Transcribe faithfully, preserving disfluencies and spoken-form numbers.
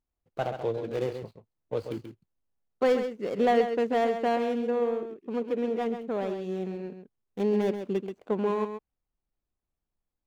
para poder ver eso, o sí. Pues la vez pasada estaba viendo, como que me enganchó ahí en, en Netflix, como